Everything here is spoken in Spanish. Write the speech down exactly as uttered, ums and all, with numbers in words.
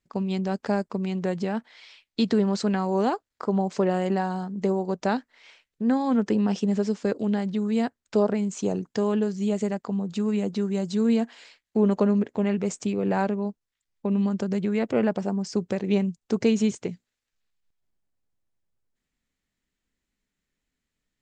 comiendo acá, comiendo allá. Y tuvimos una boda como fuera de la de Bogotá. No, no te imaginas, eso fue una lluvia torrencial. Todos los días era como lluvia, lluvia, lluvia. Uno con, un- con el vestido largo, con un montón de lluvia, pero la pasamos súper bien. ¿Tú qué hiciste?